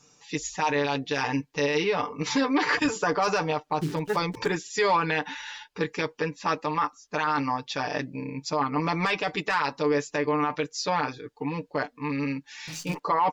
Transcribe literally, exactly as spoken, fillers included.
fissare la gente. Io, a me questa cosa mi ha fatto un po' impressione, perché ho pensato, ma strano, cioè, insomma, non mi è mai capitato che stai con una persona, comunque mh, in coppia,